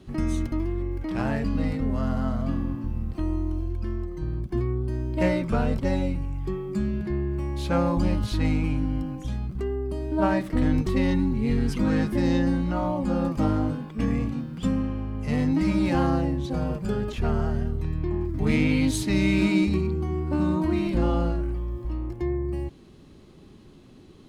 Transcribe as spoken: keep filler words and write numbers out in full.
tightly wound, day by day, so it seems. Life continues within all of our dreams. In the eyes of a child, we see who we are.